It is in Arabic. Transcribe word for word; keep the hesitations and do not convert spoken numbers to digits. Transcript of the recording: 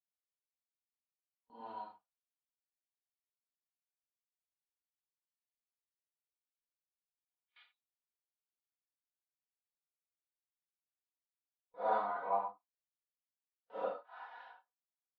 آه. فاهمك آه.